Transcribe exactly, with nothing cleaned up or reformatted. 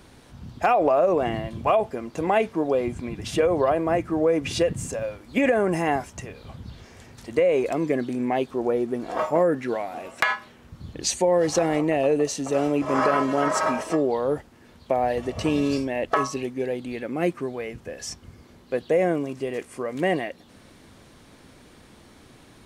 Hello and welcome to Microwave Me, the show where I microwave shit so you don't have to. Today I'm going to be microwaving a hard drive. As far as I know, this has only been done once before by the team at Is It a Good Idea to Microwave This? But they only did it for a minute.